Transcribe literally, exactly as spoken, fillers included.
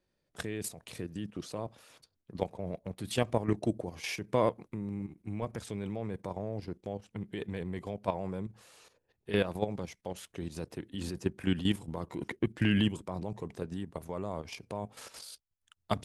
Après, sans crédit, tout ça. Donc, on, on te tient par le cou, quoi. Je sais pas, hum, moi, personnellement, mes parents, je pense, hum, et mes, mes grands-parents même, et avant, bah, je pense qu'ils étaient, ils étaient plus libres, bah, que- que- plus libres, pardon, comme tu as dit, bah voilà, je sais pas, un